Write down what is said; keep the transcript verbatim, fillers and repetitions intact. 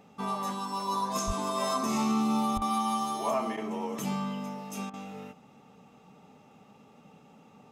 Why me, Lord?